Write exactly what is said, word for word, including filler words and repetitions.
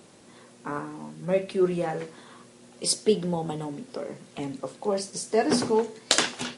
uh, mercurial sphygmomanometer. And of course, the stethoscope